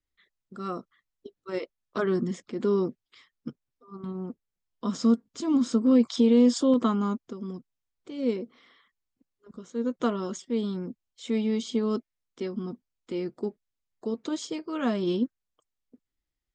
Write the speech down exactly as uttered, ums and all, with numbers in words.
がいっぱいあるんですけど、ん、あの、あ、そっちもすごい綺麗そうだなと思って、なんかそれだったらスペイン周遊しようって思って、ごご都市ぐらい